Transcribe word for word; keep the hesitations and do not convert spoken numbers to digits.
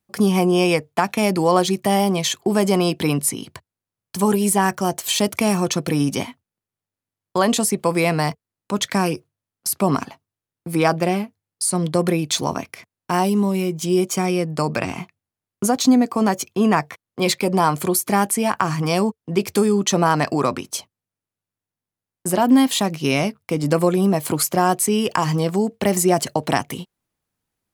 knihe nie je také dôležité než uvedený princíp. Tvorí základ všetkého, čo príde. Len čo si povieme, počkaj, spomaľ. V jadre som dobrý človek. Aj moje dieťa je dobré. Začneme konať inak, než keď nám frustrácia a hnev diktujú, čo máme urobiť. Zradné však je, keď dovolíme frustrácii a hnevu prevziať opraty.